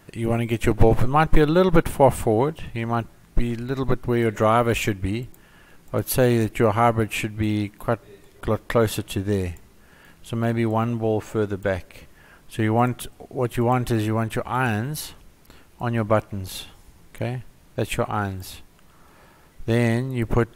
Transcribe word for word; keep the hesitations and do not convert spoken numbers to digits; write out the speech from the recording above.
you want to get your ball, it might be a little bit far forward, you might be a little bit where your driver should be. I would say that your hybrid should be quite a lot closer to there, so maybe one ball further back. So you want, what you want is you want your irons on your buttons. Okay, that's your irons. Then you put